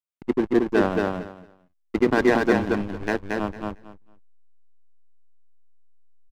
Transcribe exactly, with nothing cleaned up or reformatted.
تجيب البيتزا تجيبها جاهزة من النت،